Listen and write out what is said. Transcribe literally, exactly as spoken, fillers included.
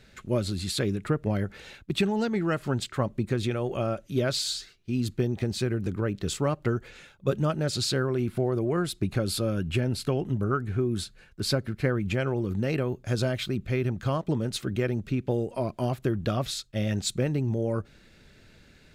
was, as you say, the tripwire. But, you know, let me reference Trump because, you know, uh, yes, he's been considered the great disruptor, but not necessarily for the worse because uh, Jens Stoltenberg, who's the Secretary General of NATO, has actually paid him compliments for getting people uh, off their duffs and spending more